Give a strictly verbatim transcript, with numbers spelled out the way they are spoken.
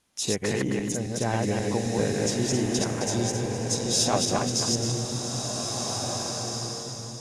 且可以增加员工的激励奖金绩效奖金。